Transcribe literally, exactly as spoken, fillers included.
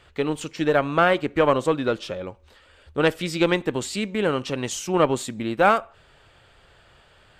che non succederà mai che piovano soldi dal cielo. Non è fisicamente possibile, non c'è nessuna possibilità.